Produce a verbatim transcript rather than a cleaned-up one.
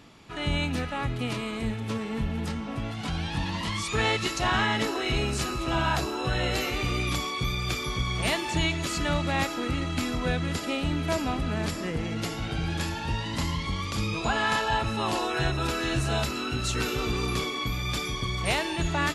Thing that I can't win. Spread your tiny wings and fly away, and take the snow back with you where it came from on that day. What I love forever is untrue, and if I